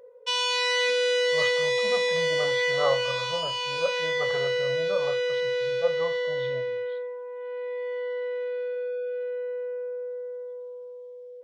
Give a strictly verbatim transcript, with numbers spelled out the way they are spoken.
L'estructura tridimensional de la zona activa és la que determina l'especificitat dels enzims.